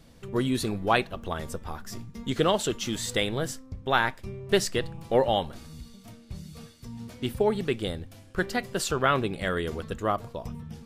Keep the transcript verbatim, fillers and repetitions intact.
We're using white appliance epoxy. You can also choose stainless, black, biscuit, or almond. Before you begin, protect the surrounding area with the drop cloth.